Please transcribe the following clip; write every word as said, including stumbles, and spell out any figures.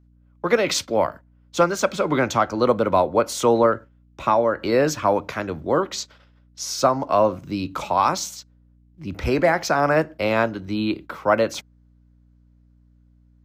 We're going to explore. So in this episode, we're going to talk a little bit about what solar power is, how it kind of works, some of the costs, the paybacks on it, and the credits.